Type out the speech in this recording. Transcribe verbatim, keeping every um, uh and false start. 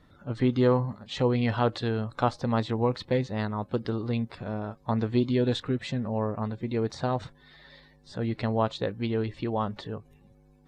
a video showing you how to customize your workspace, and I'll put the link uh, on the video description or on the video itself, so you can watch that video if you want to.